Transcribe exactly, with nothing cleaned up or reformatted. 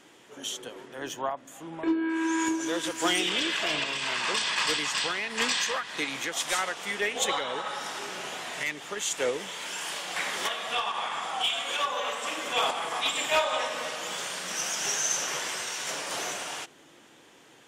Presto. There's Rob Fuma. There's a brand new family member with his brand new truck that he just got a few days ago. And Presto.